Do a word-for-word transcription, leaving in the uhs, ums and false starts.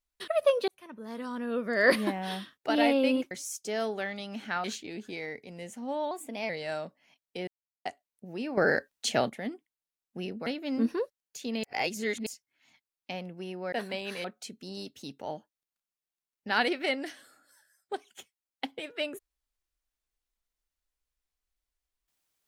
Everything just kind of bled on over. Yeah. But Yay. I think we're still learning how the issue here in this whole scenario is that we were children. We were even mm-hmm. teenagers. And we were the main to be people. Not even like anything.